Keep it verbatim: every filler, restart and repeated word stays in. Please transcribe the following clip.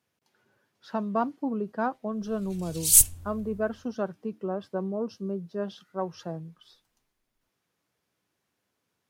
Se'n van publicar onze números, amb diversos articles de molts metges reusencs.